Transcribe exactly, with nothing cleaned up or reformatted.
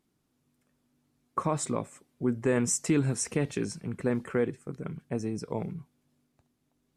Kosloff would then steal her sketches and claim credit for them as his own.